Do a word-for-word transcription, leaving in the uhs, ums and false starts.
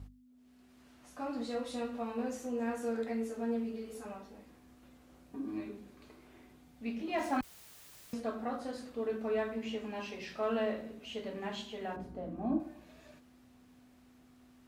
Skąd wziął się pomysł na zorganizowanie Wigilii Samotnych? Wigilia Samotnych jest to proces, który pojawił się w naszej szkole siedemnaście lat temu.